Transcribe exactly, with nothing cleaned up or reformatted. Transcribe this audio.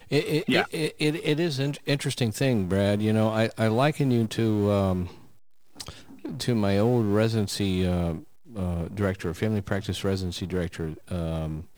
It, it, yeah. it, it, it is an interesting thing, Brad. You know, I, I liken you to um, to my old residency uh, uh, director, family practice residency director, um,